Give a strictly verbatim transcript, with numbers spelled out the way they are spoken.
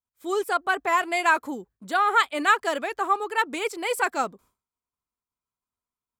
फूल सब पर पैर नहि राखू! जँ अहाँ एना करबै तऽ हम ओकरा बेच नहि सकब!